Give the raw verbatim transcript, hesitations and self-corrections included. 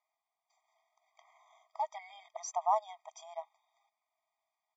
Катя Лель. Расставание. Потеря.